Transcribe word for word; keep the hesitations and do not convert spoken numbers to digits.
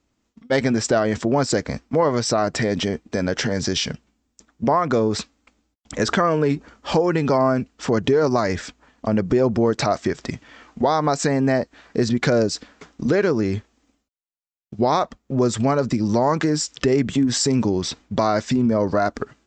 Megan Thee Stallion for one second. More of a side tangent than a transition. Bongos is currently holding on for dear life on the Billboard Top fifty. Why am I saying that? Is because literally W A P was one of the longest debut singles by a female rapper.